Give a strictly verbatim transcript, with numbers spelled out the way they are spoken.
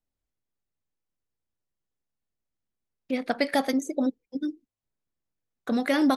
Ya, tapi katanya sih kemungkinan, kemungkinan